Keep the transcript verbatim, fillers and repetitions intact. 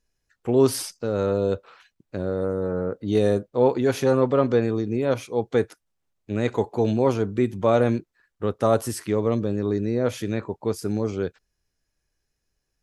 plus uh, uh, je o, još jedan obrambeni linijaš, opet neko ko može biti barem rotacijski obrambeni linijaš i neko ko se može